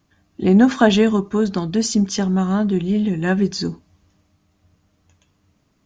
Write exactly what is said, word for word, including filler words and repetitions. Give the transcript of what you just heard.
Les naufragés reposent dans deux cimetières marins de l'île Lavezzo.